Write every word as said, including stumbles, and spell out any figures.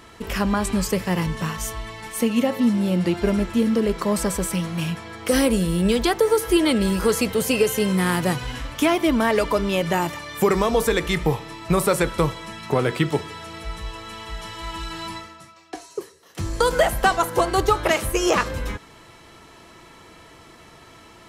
Jamás nos dejará en paz. Seguirá viniendo y prometiéndole cosas a Zeynep. Cariño, ya todos tienen hijos y tú sigues sin nada. ¿Qué hay de malo con mi edad? Formamos el equipo. Nos aceptó. ¿Cuál equipo? ¿Dónde estabas cuando yo crecía?